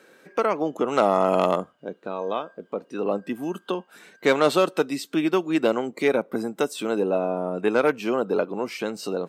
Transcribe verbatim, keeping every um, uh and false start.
Però comunque non ha, eccola là, è partito l'antifurto, che è una sorta di spirito guida nonché rappresentazione della, della ragione e della conoscenza della